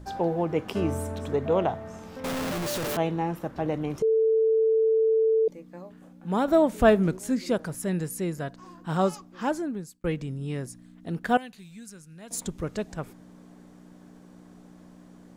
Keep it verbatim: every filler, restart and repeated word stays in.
Who hold the keys to the dollar? Ministry of Finance, the Parliament. Mother of five Mexixia Kasende says that her house hasn't been sprayed in years and currently uses nets to protect her.